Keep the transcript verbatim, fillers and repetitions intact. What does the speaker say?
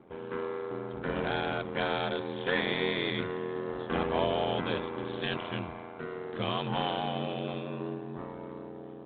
But I've gotta say, stop all this dissension. Come home.